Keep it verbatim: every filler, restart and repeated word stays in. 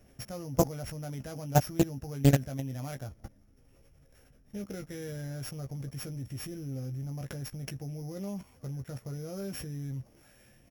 ha estado un poco en la segunda mitad cuando ha subido un poco el nivel también Dinamarca. Yo creo que es una competición difícil. Dinamarca es un equipo muy bueno, con muchas cualidades y